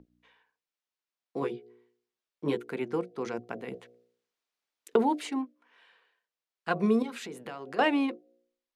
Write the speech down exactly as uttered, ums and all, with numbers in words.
Ой, нет, коридор тоже отпадает. В общем, обменявшись долгами,